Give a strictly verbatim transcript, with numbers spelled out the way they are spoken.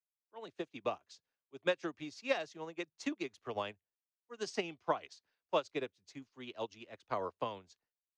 for only fifty bucks. With Metro P C S, you only get two gigs per line for the same price. Plus, get up to two free L G X Power phones